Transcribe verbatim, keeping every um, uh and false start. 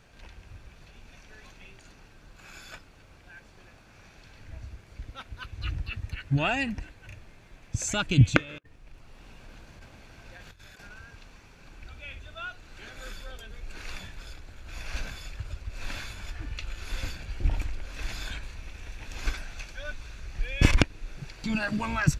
What? Suck it, Jay. Okay, Jim up. Camera's running. Good. Good. Doing that one last